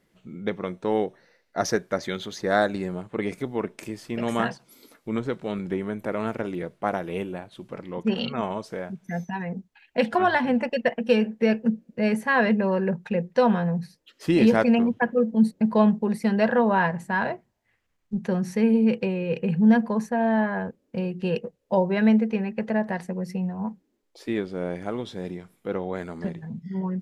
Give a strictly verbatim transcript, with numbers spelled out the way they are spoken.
de pronto aceptación social y demás, porque es que, ¿por qué si no más Exacto. uno se pondría a inventar una realidad paralela, súper loca? Sí, No, o sea, exactamente. Es como la gente que, te- que te- eh, ¿sabes? Lo- los cleptómanos. sí, Ellos tienen exacto. esta compulsión compulsión de robar, ¿sabes? Entonces, eh, es una cosa eh, que obviamente tiene que tratarse, pues si no, Sí, o sea, es algo serio. Pero bueno, Mary, claro, muy